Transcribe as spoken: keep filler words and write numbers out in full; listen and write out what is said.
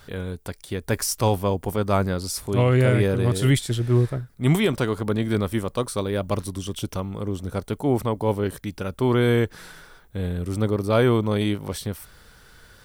e, takie tekstowe opowiadania ze swojej o, kariery. Jak, oczywiście, że było tak. Nie mówiłem tego chyba nigdy na FIFA Talks, ale ja bardzo dużo czytam różnych artykułów naukowych, literatury, e, różnego rodzaju, no i właśnie w